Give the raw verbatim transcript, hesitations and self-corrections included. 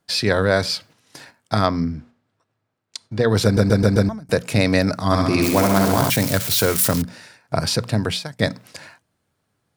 C R S. Um, there was a comment that came in on the What Am I Watching episode from uh, September second.